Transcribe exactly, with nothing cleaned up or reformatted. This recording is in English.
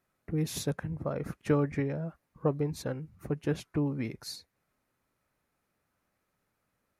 To his second wife, Georgia Robinson, for just two weeks.